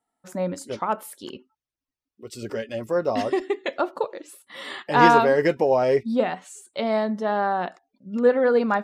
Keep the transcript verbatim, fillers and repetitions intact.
His name is Trotsky. Which is a great name for a dog. Of course. And he's um, a very good boy. Yes. And uh, literally my